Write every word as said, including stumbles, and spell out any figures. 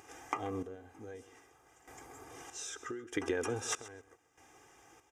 and uh, they screw together. So